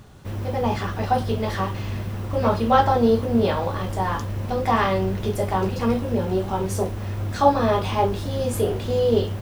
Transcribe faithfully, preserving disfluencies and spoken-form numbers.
ไม่เป็นไรค่ะค่อยๆคิดนะคะคุณหมอคิดว่าตอนนี้คุณเหมียวอาจจะต้องการกิจกรรมที่ทำให้คุณเหมียวมีความสุขเข้ามาแทนที่สิ่งที่